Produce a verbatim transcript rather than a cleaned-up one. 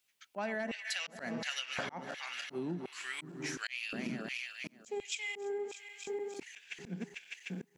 While you're at it, tell a friend. Tell them on the Boo Crew train.